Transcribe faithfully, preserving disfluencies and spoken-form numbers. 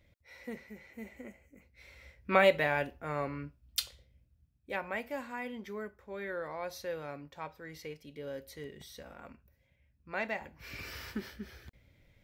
My bad. Um, yeah, Micah Hyde and Jordan Poyer are also um, top three safety duo too. So, um, my bad.